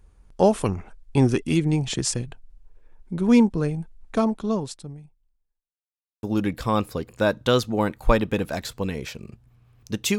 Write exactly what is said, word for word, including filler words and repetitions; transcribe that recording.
Often in the evening she said, "Gwynplaine, come close to me." Alluded conflict that does warrant quite a bit of explanation. The two